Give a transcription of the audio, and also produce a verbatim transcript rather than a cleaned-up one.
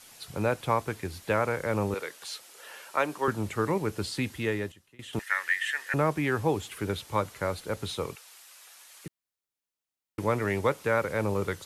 and that topic is data analytics. I'm Gordon Turtle with the C P A Education Foundation, and I'll be your host for this podcast episode. If you're wondering what data analytics